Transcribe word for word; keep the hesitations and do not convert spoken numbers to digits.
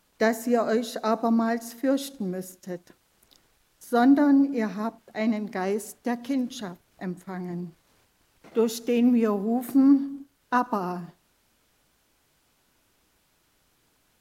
dass ihr euch abermals fürchten müsstet, sondern ihr habt einen Geist der Kindschaft empfangen, durch den wir rufen, Abba,